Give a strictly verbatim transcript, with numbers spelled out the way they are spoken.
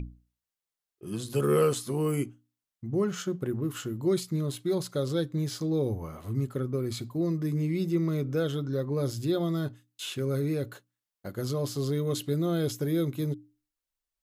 «Здравствуй!» Больше прибывший гость не успел сказать ни слова. В микродоли секунды, невидимый даже для глаз демона, человек оказался за его спиной, острием кинжала